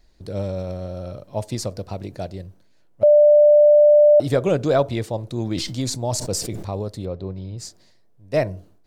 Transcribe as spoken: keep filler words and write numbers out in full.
the Office of the Public Guardian. Right? If you're going to do L P A Form two, which gives more specific power to your donnees, then